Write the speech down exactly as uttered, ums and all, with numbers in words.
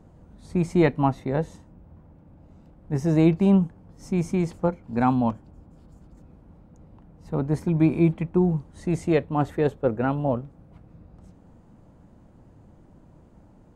C C atmospheres, this is eighteen cc's per gram mole. So this will be eighty-two c c atmospheres per gram mole.